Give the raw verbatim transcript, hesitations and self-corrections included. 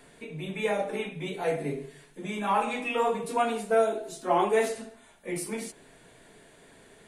B B R three, B I three. We నాలుగిట్లో which one is the strongest? It means